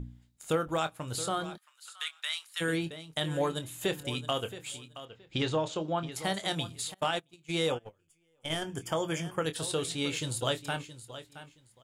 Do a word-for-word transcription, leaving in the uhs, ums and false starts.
Third Rock from the Sun, The Big Bang Theory, and more than fifty others. He has also won ten Emmys, five D G A Awards, and the Television Critics Association's Lifetime